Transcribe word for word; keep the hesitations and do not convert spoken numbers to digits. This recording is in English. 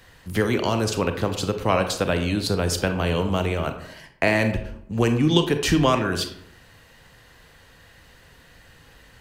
Very honest when it comes to the products that I use and I spend my own money on. And when you look at two monitors,